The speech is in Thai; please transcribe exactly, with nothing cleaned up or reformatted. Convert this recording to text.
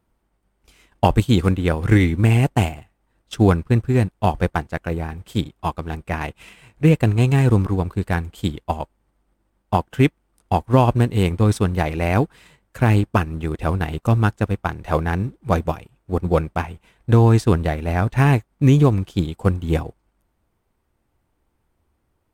ออกไปขี่คนเดียวหรือแม้แต่ชวนเพื่อนๆออกไปปั่นจักรยานขี่ออกกำลังกายเรียกกันง่ายๆรวมๆคือการขี่ออกออกทริปออกรอบนั่นเองโดยส่วนใหญ่แล้วใครปั่นอยู่แถวไหนก็มักจะไปปั่นแถวนั้นบ่อยๆวนๆไปโดยส่วนใหญ่แล้วถ้านิยมขี่คนเดียว